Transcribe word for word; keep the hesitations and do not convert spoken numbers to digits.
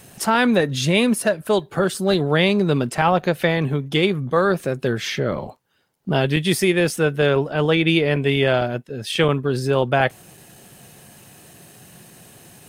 time that James Hetfield personally rang the Metallica fan who gave birth at their show. Now, did you see this? That the a lady and the, uh, the show in Brazil back